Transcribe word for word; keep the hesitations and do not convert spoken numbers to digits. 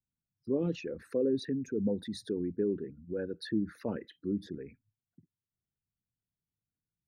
Raja follows him to a multi-story building where the two fight brutally.